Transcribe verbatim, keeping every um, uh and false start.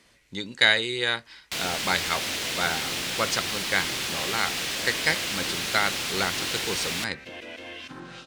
những cái à, bài học và quan trọng hơn cả đó là cái cách mà chúng ta làm cho cái cuộc sống này